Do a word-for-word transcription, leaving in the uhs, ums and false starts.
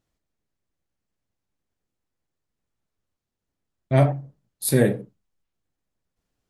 Ah, sei.